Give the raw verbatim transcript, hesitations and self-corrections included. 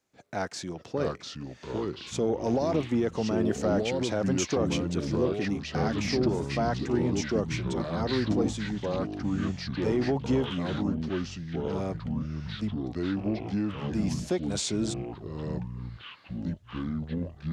axial play. Axial play. So a lot of vehicle so manufacturers of have vehicle instructions. If you look at the actual factory instructions on how to replace a U-joint, they will give you uh, the, they will give the thicknesses. Um, the, they will give